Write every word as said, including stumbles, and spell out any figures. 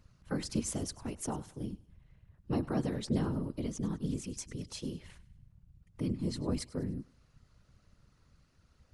First he says quite softly, "My brothers know it is not easy to be a chief." Then his voice grew.